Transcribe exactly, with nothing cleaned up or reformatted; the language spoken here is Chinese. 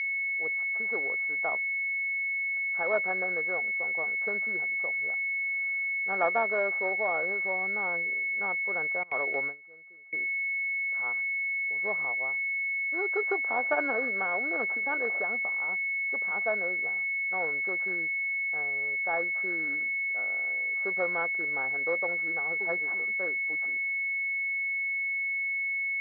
我其实我知道海外攀登的这种状况，天气很重要。那老大哥说话就是说，那那不然这样好了，我们先进去爬。我说好啊，因为这是爬山而已嘛，我没有其他的想法啊，就爬山而已啊。那我们就去，嗯、呃，该去呃 supermarket 买很多东西，然后开始准备补给。